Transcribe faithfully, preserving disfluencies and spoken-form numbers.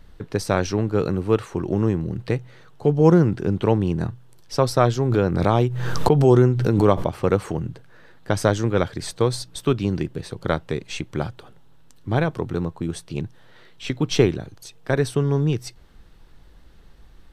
să ajungă în vârful unui munte, coborând într-o mină, sau să ajungă în rai, coborând în groapa fără fund, ca să ajungă la Hristos, studiindu-i pe Socrate și Platon. Marea problemă cu Iustin și cu ceilalți, care sunt numiți